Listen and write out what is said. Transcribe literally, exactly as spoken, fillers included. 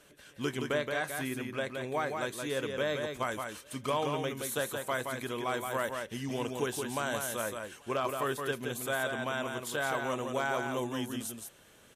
Looking back, I see it in black and white, like she had a bag of pipes. To go on to make the sacrifice to get her life right, and you want to question my insight. Without first stepping inside the mind of a child running wild with no reason.